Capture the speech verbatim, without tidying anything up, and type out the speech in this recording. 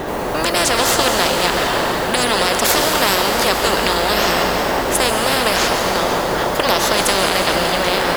ไม่แน่ใจว่าคืนไหนเนี่ยเดินออกมาจะเข้าห้องน้ำเหยียบเออน้องอะค่ะเซ็งมากเลยค่ะคุณหมอคุณหมอเคยเจออะไรแบบนี้ไหมคะ